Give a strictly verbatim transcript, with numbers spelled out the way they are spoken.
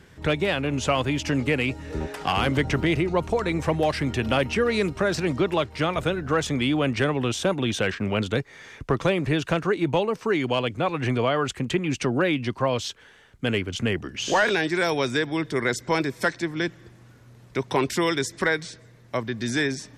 Again in southeastern Guinea. I'm Victor Beatty reporting from Washington. Nigerian President Goodluck Jonathan, addressing the U N General Assembly session Wednesday, proclaimed his country Ebola-free while acknowledging the virus continues to rage across many of its neighbors. While Nigeria was able to respond effectively to control the spread of the disease,